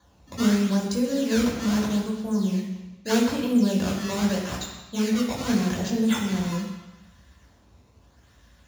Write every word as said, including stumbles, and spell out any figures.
When Material Weight Plasma Performing, one to England of Modest, one to Corner as a missionary.